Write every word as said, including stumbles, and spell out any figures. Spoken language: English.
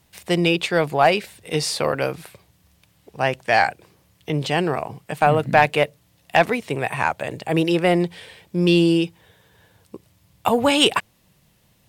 the nature of life is sort of like that in general. If I mm-hmm. look back at everything that happened, I mean, even me, oh, wait,